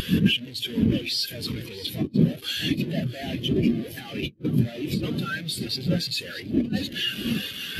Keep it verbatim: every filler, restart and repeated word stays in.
to a race as quickly as possible. Get that badge out, right? Sometimes this is necessary.